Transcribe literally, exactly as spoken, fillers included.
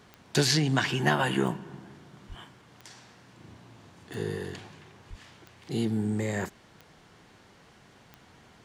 Entonces imaginaba yo eh, y me